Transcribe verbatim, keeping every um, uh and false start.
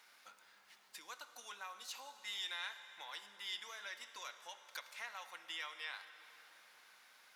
ถือว่าตระกูลเรานี่โชคดีนะหมอยินดีด้วยเลยที่ตรวจพบกับแค่เราคนเดียวเนี่ย